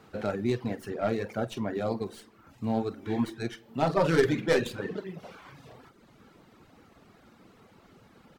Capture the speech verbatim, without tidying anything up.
Tā ir vietniece Aieta Tačamā, Jelgavas novada domas priekš. Nāc, atžavīja, tik pēdis tajā.